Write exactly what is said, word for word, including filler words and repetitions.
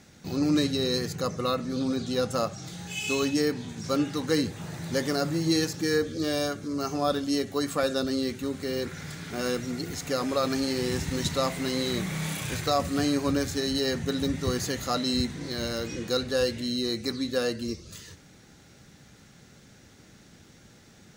उन्होंने ये इसका प्लाट भी उन्होंने दिया था, तो ये बन तो गई, लेकिन अभी ये इसके हमारे लिए कोई फ़ायदा नहीं है, क्योंकि इसके अमला नहीं है, इसमें स्टाफ नहीं है। स्टाफ नहीं होने से ये बिल्डिंग तो ऐसे खाली गल जाएगी, ये गिर भी जाएगी।